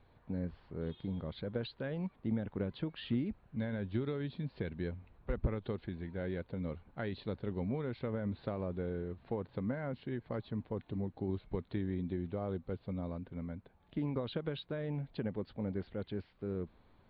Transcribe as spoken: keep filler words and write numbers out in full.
Kinga Sebestyén, Dimir Kuratschuk și Nena Đurović în Serbia. Preparator fizic, da, e trenor. Aici la Târgu Mureș avem sala de forță mea și facem foarte mult cu sportivi individuali, personal antrenamente. Kinga Sebestyén, ce ne poți spune despre acest